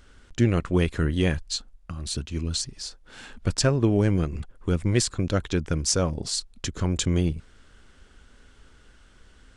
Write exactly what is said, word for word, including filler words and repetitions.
"Do not wake her yet," answered Ulysses, "but tell the women who have misconducted themselves to come to me."